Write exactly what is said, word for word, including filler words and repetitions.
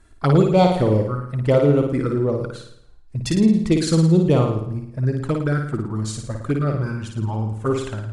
I went back, however, and gathered up the other relics, intending to take some of them down with me and then come back for the rest if I could not manage them all the first time.